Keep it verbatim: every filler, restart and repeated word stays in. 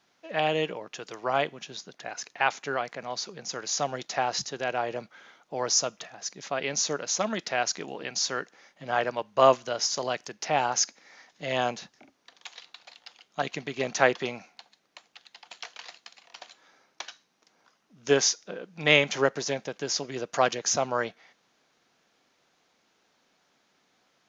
added, or to the right, which is the task after. I can also insert a summary task to that item or a subtask. If I insert a summary task, it will insert an item above the selected task, and I can begin typing this uh, name to represent that this will be the project summary.